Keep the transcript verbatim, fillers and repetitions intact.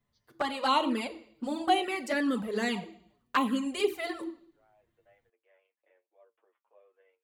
परिवार में मुंबई में जन्म भेलनि आ हिंदी फिल्म